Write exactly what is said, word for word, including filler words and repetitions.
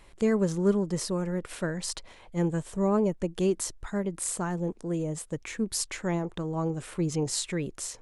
There was little disorder at first, and the throng at the gates parted silently as the troops tramped along the freezing streets.